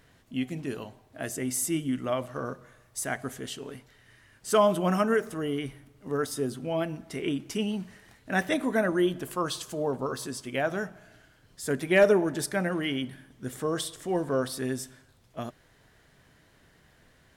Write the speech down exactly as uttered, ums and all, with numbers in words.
you can do as they see you love her sacrificially. Psalms one hundred three, verses one to eighteen. And I think we're going to read the first four verses together. So together we're just going to read the first four verses. Uh,